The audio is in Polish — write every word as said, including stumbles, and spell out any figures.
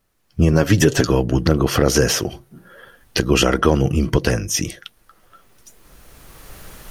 Nienawidzę tego obłudnego frazesu, tego żargonu impotencji.